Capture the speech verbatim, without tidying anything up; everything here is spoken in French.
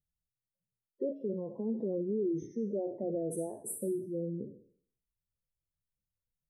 Toutes les rencontres ont lieu au Sugar Plaza Stadium.